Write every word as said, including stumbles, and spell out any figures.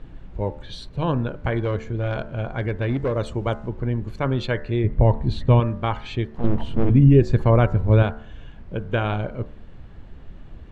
پاکستان پیدا شده اگر در این باره صحبت بکنیم، گفتم میشه که پاکستان بخش کنسولی سفارت خود در